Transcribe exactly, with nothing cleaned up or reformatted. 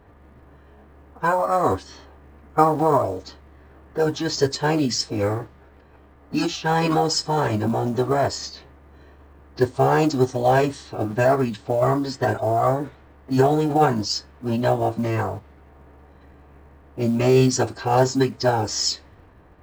Our Earth, our world, though just a tiny sphere, you shine most fine among the rest, defined with life of varied forms that are the only ones we know of now. In maze of cosmic dust,